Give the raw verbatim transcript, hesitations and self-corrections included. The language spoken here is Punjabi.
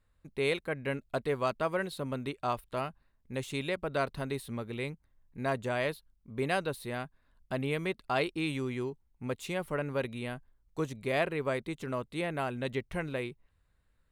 ਤੇਲ ਕੱਢਣ ਅਤੇ ਵਾਤਾਵਰਣ ਸੰਬੰਧੀ ਆਫ਼ਤਾਂ, ਨਸ਼ੀਲੇ ਪਦਾਰਥਾਂ ਦੀ ਸਮੱਗਲਿੰਗ, ਨਾਜਾਇਜ਼, ਬਿਨਾਂ ਦੱਸਿਆਂ ਅਨਿਯਮਿਤ ਆਈਈਯੂਯੂ ਮੱਛੀਆਂ ਫੜਨ ਵਰਗੀਆਂ ਕੁਝ ਗ਼ੈਰ ਰਵਾਇਤੀ ਚੁਣੌਤੀਆਂ ਨਾਲ ਨਜਿੱਠਣ ਲਈ